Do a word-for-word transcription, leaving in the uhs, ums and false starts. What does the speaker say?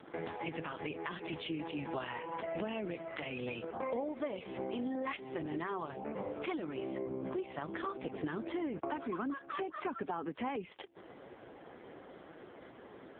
is about the attitude you wear. Wear it daily. All this in less than an hour. Hillary's. We sell carpets now too. Everyone's TikTok about the taste.